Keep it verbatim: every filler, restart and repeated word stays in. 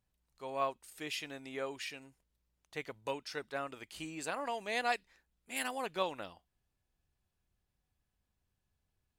go out fishing in the ocean, take a boat trip down to the Keys. I don't know, man. I man, I want to go now.